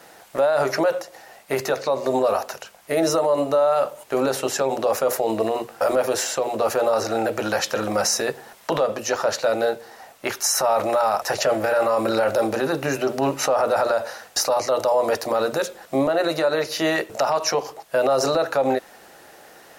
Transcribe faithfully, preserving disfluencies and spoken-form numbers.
və hökumət ehtiyatlı addımlar atır. Eyni zamanda Dövlət Sosial Müdafiə Fondunun Əmək və Sosial Müdafiə Nazirliyinə birləşdirilməsi, bu da büdcə xərclərinin ixtisarına təkan verən amillərdən biridir. Düzdür, bu sahədə hələ islahatlar davam etməlidir. Mənə elə gəlir ki, daha çox Nazirlər Kabineti